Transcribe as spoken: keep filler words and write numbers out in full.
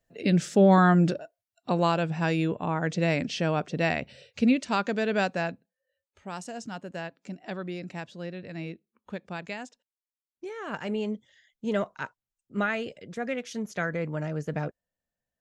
informed a lot of how you are today and show up today. Can you talk a bit about that process? Not that that can ever be encapsulated in a quick podcast. Yeah. I mean, you know, my drug addiction started when I was about